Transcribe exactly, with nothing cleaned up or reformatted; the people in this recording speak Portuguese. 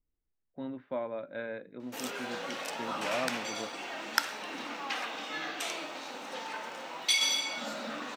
Quando fala, eh, eu não consigo te perdoar, mas eu gosto